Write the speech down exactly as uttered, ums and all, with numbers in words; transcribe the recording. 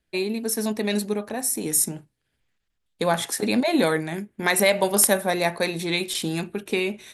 ele e vocês vão ter menos burocracia, assim. Eu acho que seria melhor, né? Mas é bom você avaliar com ele direitinho, porque